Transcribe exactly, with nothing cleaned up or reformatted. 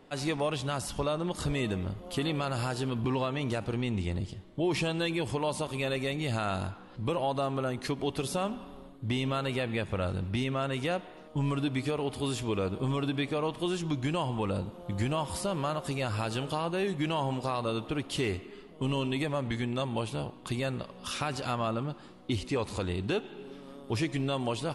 Hajga borish nasib qiladimi, qilmaydimi? Keling, meni hajimni bulg'amang, gapirmang degan ekan. U o'shandan keyin xulosa qilgan ekanki, ha, bir odam bilan ko'p o'tirsam, bema'ni gap gapiradi. Bema'ni gap umrni bekor o'tkazish bo'ladi. Umrni bekor o'tkazish bu gunoh bo'ladi. Gunoh qilsam, meni qilgan hajim qaqdayu, gunohim qaqda deb turib, ke, uni o'rniga men bugundan boshlab qilgan haj amalimni ehtiyot qilay deb, o'sha kundan boshlab